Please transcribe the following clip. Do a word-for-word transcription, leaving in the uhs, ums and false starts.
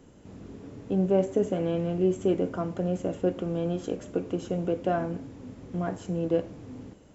investors and analysts said the company's effort to manage expectation better are much needed